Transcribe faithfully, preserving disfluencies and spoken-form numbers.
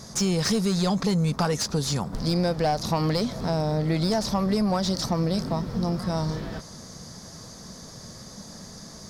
été réveillé en pleine nuit par l'explosion. L'immeuble a tremblé, euh, le lit a tremblé, moi j'ai tremblé quoi. Donc, euh...